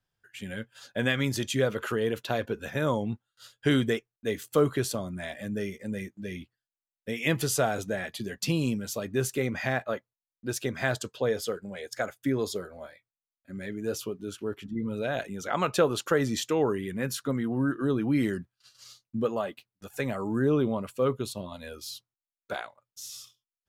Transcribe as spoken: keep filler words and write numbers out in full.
you know, and that means that you have a creative type at the helm who they, they focus on that and they, and they, they, they emphasize that to their team. It's like, this game had like, this game has to play a certain way. It's got to feel a certain way. And maybe that's what this where Kojima's at. He's like, I'm going to tell this crazy story and it's going to be re- really weird. But like the thing I really want to focus on is balance.